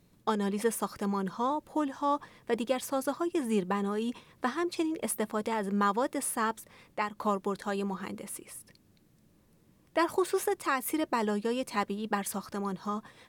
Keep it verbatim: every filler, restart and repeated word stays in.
آنالیز ساختمان‌ها، پل‌ها و دیگر سازه‌های زیربنایی و همچنین استفاده از مواد سبز در کاربردهای مهندسی است. در خصوص تأثیر بلایای طبیعی بر ساختمان‌ها،